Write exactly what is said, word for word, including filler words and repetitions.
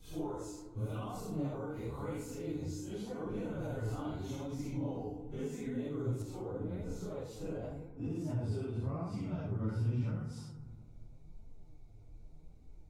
Sports, the Austin Network at great savings. There's never been a better time to join T-Mobile. Visit your neighborhood store and make the switch today. This episode is brought to you by Progressive Insurance.